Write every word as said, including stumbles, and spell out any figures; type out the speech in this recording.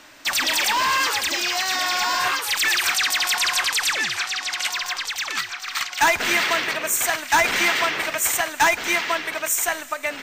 I keep on picking up myself. I keep on picking up myself. I keep on picking up myself again.